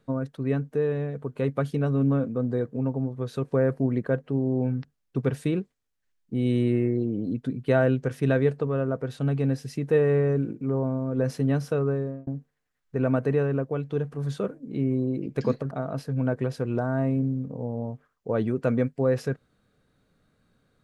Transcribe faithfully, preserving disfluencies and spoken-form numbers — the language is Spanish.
estudiantes, porque hay páginas donde, donde uno como profesor puede publicar tu, tu perfil y, y, tu- y queda el perfil abierto para la persona que necesite lo- la enseñanza de, de la materia de la cual tú eres profesor y te contacta, haces una clase online o, o ayuda, también puede ser